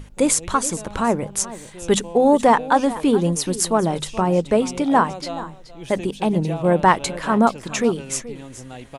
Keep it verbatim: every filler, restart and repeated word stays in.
This puzzled the pirates, but all their other feelings were swallowed by a base delight that the enemy were about to come up the trees.